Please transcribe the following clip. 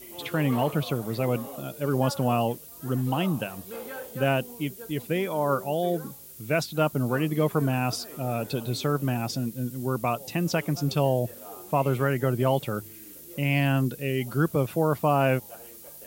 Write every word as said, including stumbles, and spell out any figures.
training altar servers, I would uh, every once in a while remind them that if if they are all vested up and ready to go for Mass, uh, to, to serve Mass, and, and we're about ten seconds until Father's ready to go to the altar, and a group of four or five